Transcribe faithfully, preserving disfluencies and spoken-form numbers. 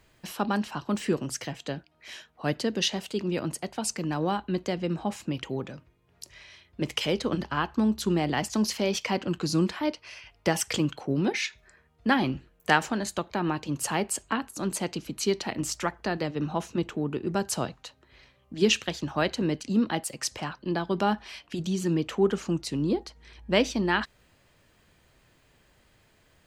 Verband Fach- und Führungskräfte. Heute beschäftigen wir uns etwas genauer mit der Wim Hof Methode. Mit Kälte und Atmung zu mehr Leistungsfähigkeit und Gesundheit? Das klingt komisch? Nein, davon ist Doktor Martin Zeitz, Arzt und zertifizierter Instructor der Wim Hof Methode, überzeugt. Wir sprechen heute mit ihm als Experten darüber, wie diese Methode funktioniert, welche Nachteile